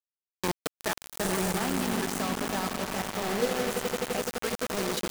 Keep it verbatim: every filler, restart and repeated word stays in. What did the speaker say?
reminding yourself about what that goal is as frequently as you